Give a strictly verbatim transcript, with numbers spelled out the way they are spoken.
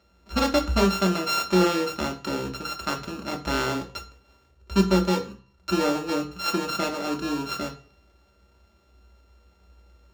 take a place on your serious days of talking about people that deal with suicidal ideation.